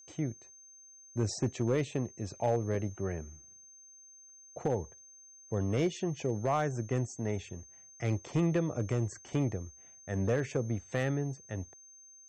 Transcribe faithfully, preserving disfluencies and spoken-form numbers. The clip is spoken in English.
cute. The situation is already grim. Quote, "For nation shall rise against nation, and kingdom against kingdom, and there shall be famines and